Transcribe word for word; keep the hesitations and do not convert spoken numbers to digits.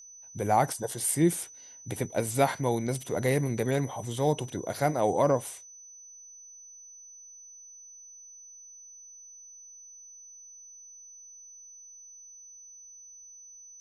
بالعكس، ده في الصيف بتبقى الزحمة والناس بتبقى جاية من جميع المحافظات وبتبقى خانقة وقرف.